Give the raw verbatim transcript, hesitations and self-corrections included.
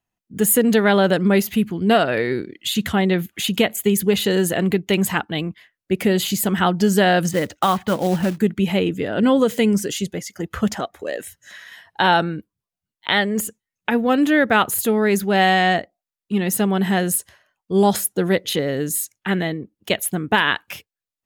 the Cinderella that most people know, she kind of, she gets these wishes and good things happening because she somehow deserves it after all her good behavior and all the things that she's basically put up with. Um, and I wonder about stories where, you know, someone has lost the riches and then gets them back.